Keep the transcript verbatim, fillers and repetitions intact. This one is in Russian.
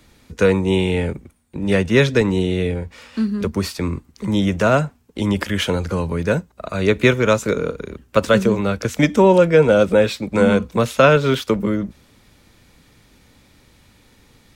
Это не, не одежда, не, угу. допустим, не еда и не крыша над головой, да? А я первый раз потратил угу. на косметолога, на, знаешь, на угу. массажи, чтобы...